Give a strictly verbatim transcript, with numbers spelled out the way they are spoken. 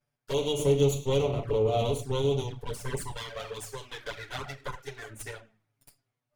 Todos ellos fueron aprobados luego de un proceso de evaluación de calidad y pertinencia.